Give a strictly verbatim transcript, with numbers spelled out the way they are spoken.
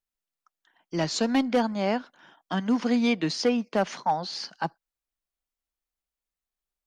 La semaine dernière, un ouvrier de Ceuta France a